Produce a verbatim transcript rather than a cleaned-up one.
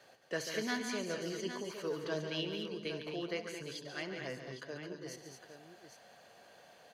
Das finanzielle Risiko für Unternehmen, die den Kodex nicht einhalten können, ist